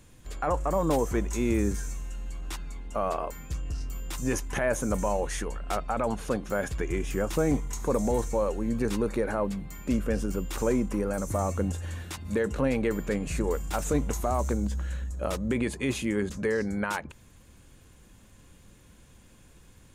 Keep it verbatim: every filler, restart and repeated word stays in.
I don't I don't know if it is uh, just passing the ball short. I, I don't think that's the issue. I think for the most part, when you just look at how defenses have played the Atlanta Falcons, they're playing everything short. I think the Falcons' uh, biggest issue is they're not